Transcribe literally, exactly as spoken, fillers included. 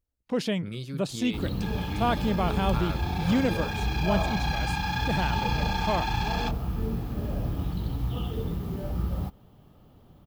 pushing The Secret, talking about how the universe wants each of us to have a car.